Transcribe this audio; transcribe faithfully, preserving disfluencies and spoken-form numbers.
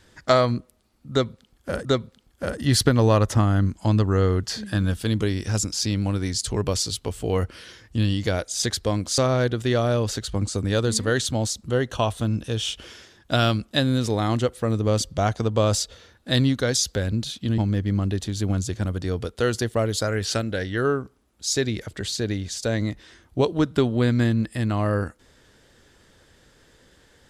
Um, the uh, the uh, you spend a lot of time on the road, mm-hmm. and if anybody hasn't seen one of these tour buses before, you know, you got six bunks side of the aisle, six bunks on the other. Mm-hmm. It's a very small, very coffin-ish, um, and then there's a lounge up front of the bus, back of the bus, and you guys spend, you know, maybe Monday, Tuesday, Wednesday kind of a deal, but Thursday, Friday, Saturday, Sunday, you're city after city staying. What would the women in our